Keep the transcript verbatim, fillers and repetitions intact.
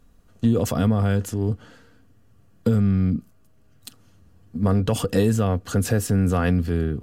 wie auf einmal halt so ähm, man doch Elsa Prinzessin sein will